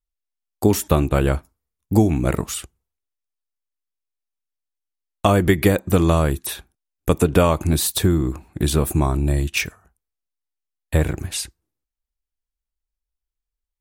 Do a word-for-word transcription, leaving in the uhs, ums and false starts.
Kustantaja Gummerus. I beget the light, but the darkness too is of my nature. Hermes.